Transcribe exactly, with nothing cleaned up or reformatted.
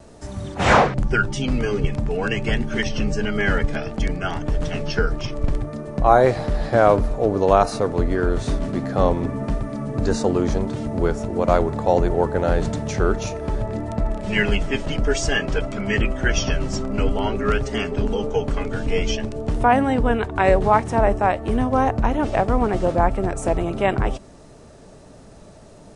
thirteen million born-again Christians in America do not attend church. I have, over the last several years, become disillusioned with what I would call the organized church. Nearly fifty percent of committed Christians no longer attend a local congregation. Finally, when I walked out, I thought, you know what? I don't ever want to go back in that setting again. I